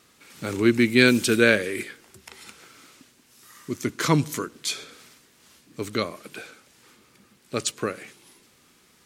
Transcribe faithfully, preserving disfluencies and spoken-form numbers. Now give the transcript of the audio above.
And we begin today with the comfort of God. Let's pray.